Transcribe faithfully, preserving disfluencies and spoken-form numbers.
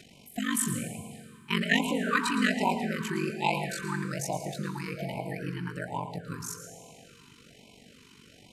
Fascinating. And after watching that documentary, I have sworn to myself there's no way I can ever eat another octopus.